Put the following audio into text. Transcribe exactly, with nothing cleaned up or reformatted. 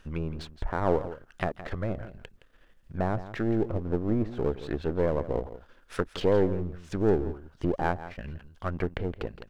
means power at command, mastery of the resources available for carrying through the action undertaken.